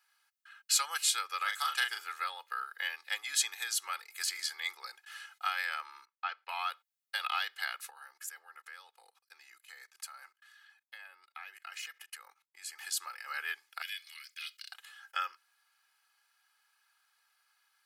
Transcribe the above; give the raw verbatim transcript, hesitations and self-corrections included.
So much so that I contacted the developer, and, and using his money, because he's in England, I um I bought an iPad for him because they weren't available in the U K at the time, and I, I shipped it to him using his money. I mean, I didn't I didn't want it that bad. Um,